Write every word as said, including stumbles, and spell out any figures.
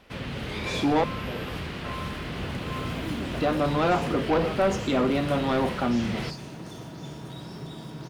Su planteando nuevas propuestas y abriendo nuevos caminos.